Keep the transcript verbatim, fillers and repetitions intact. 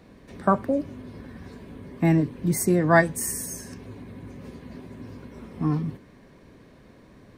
purple, and it, you see it writes um,